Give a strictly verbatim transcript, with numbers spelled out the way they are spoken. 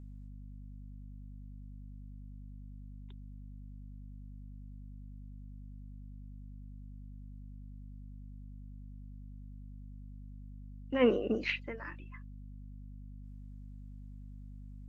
那你你是在哪里呀？